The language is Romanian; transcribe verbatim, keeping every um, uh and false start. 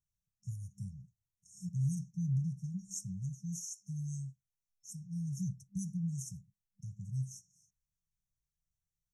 Republicanismul a fost s-a avut pe Dumnezeu, dacă vreți,